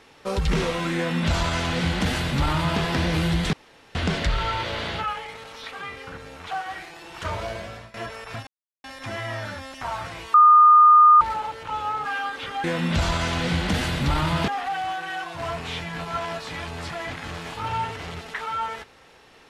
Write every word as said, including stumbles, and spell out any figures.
Blow your mind, mind. Your mind, mind.